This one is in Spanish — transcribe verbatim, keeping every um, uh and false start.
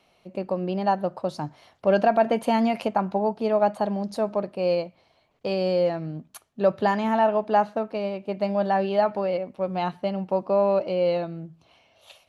que combine las dos cosas. Por otra parte, este año es que tampoco quiero gastar mucho porque em, los planes a largo plazo que, que tengo en la vida pues, pues me hacen un poco em,